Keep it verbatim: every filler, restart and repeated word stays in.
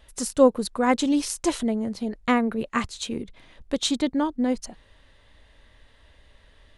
The stork was gradually stiffening into an angry attitude, but she did not notice.